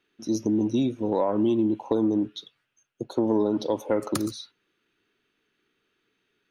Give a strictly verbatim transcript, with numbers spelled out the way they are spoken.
It is the medieval Armenian equivalent of Hercules.